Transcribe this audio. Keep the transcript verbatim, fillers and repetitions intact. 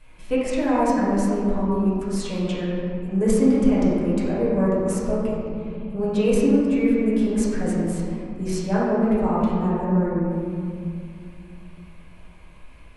Fixed her eyes earnestly upon the youthful stranger, and listened attentively to every word that was spoken. And when Jason withdrew from the king's presence, this young woman followed him out of the room.